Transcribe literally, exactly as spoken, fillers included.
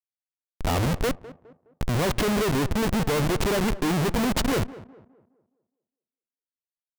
সুভাষচন্দ্র বসু কি দশ বছর আগে এই হোটেলে ছিলেন?